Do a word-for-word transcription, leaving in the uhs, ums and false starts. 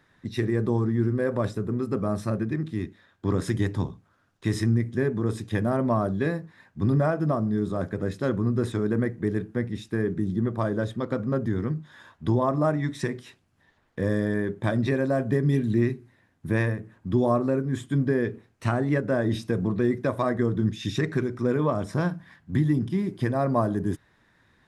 İçeriye doğru yürümeye başladığımızda ben sana dedim ki burası geto. Kesinlikle burası kenar mahalle. Bunu nereden anlıyoruz arkadaşlar? Bunu da söylemek, belirtmek, işte bilgimi paylaşmak adına diyorum. Duvarlar yüksek, e, pencereler demirli ve duvarların üstünde tel ya da işte burada ilk defa gördüğüm şişe kırıkları varsa bilin ki kenar mahallede.